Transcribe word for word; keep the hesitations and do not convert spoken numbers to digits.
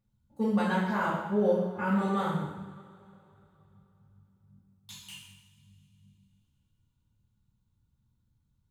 ụkwụ mgbanaka abụọ anụmanụ.